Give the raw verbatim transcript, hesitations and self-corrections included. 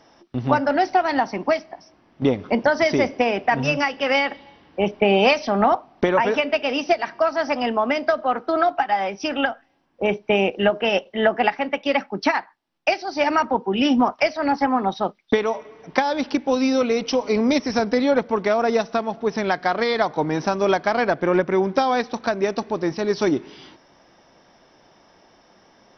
uh-huh. cuando no estaba en las encuestas. Bien. Entonces, sí. este, también uh-huh. hay que ver este, eso, ¿no? Pero, hay pero... gente que dice las cosas en el momento oportuno para decirlo, este, lo que, lo que la gente quiere escuchar. Eso se llama populismo, eso no hacemos nosotros. Pero cada vez que he podido le he hecho en meses anteriores, porque ahora ya estamos pues en la carrera o comenzando la carrera, pero le preguntaba a estos candidatos potenciales, oye,